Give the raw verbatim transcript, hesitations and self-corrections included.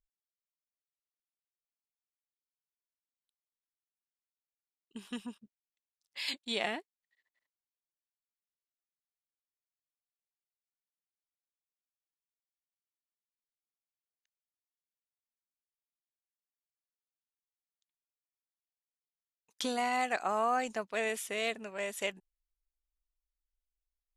Yeah. Claro. Ay, no puede ser, no puede ser.